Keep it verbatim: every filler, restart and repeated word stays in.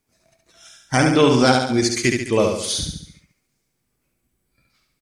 Handle that with kid gloves.